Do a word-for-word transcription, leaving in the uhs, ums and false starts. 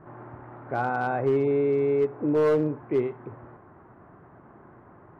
kahit munti